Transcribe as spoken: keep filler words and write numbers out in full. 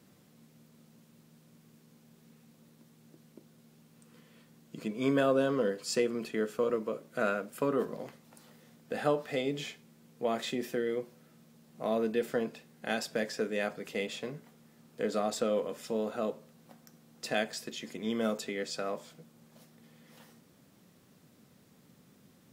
You can email them or save them to your photo book, uh, photo roll. The help page walks you through all the different aspects of the application. There's also a full help text that you can email to yourself.